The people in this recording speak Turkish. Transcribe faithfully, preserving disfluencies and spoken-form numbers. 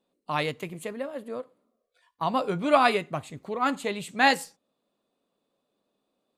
Ayette kimse bilemez diyor. Ama öbür ayet bak şimdi Kur'an çelişmez.